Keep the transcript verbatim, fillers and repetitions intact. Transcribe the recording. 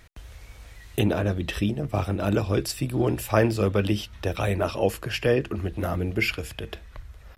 In einer Vitrine waren alle Holzfiguren fein säuberlich der Reihe nach aufgestellt und mit Namen beschriftet.